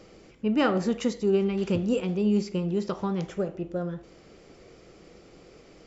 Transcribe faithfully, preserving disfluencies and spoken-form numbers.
maybe I will also choose durian leh you can eat and then use can use the horn and throw at people mah